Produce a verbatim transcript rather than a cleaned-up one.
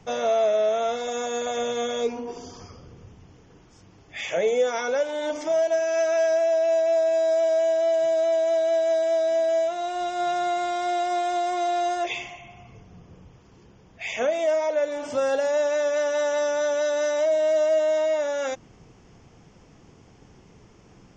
حي على الفلاح. حي على الفلاح.